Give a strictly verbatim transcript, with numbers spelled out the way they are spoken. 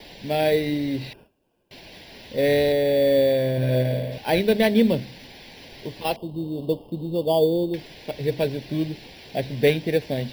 Mas é, ainda me anima o fato de, de eu conseguir jogar ele, refazer tudo. Acho bem interessante.